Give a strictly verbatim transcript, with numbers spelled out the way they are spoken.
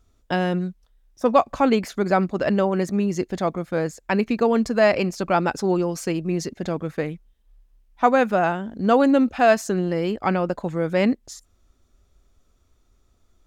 Um, so I've got colleagues, for example, that are known as music photographers. And if you go onto their Instagram, that's all you'll see, music photography. However, knowing them personally, I know the cover events.